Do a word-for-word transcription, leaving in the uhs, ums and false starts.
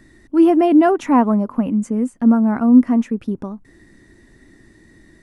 We have made no traveling acquaintances among our own country people.